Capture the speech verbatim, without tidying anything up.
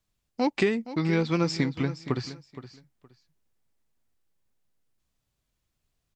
Ok, pues mira, suena simple, por eso.